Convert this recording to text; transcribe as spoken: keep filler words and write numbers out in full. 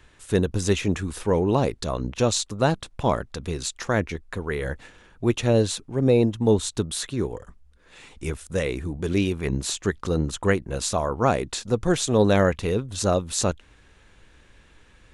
in a position to throw light on just that part of his tragic career which has remained most obscure. If they who believe in Strickland's greatness are right, the personal narratives of such